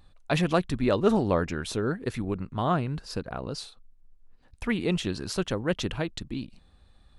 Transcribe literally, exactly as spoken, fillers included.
"I should like to be a little larger, sir, if you wouldn't mind," said Alice. "Three inches is such a wretched height to be."